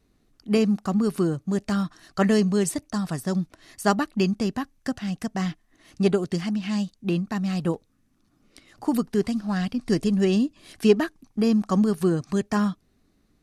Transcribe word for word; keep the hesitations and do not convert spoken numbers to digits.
Đêm có mưa vừa, mưa to, có nơi mưa rất to và dông, gió Bắc đến Tây Bắc cấp hai, cấp ba, nhiệt độ từ hai mươi hai đến ba mươi hai độ. Khu vực từ Thanh Hóa đến Thừa Thiên Huế, phía Bắc đêm có mưa vừa, mưa to.